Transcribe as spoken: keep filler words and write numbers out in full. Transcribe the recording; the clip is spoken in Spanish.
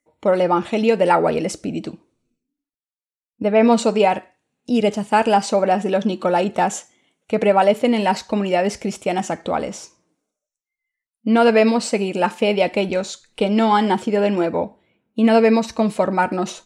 por el Evangelio del agua y el Espíritu. Debemos odiar y rechazar las obras de los nicolaitas que prevalecen en las comunidades cristianas actuales. No debemos seguir la fe de aquellos que no han nacido de nuevo y no debemos conformarnos